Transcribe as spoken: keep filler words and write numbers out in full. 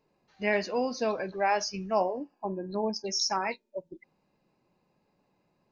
There is also a grassy knoll on the northwest side of the beach.